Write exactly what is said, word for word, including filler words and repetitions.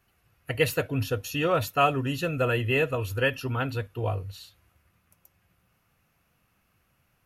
Aquesta concepció està a l'origen de la idea dels drets humans actuals.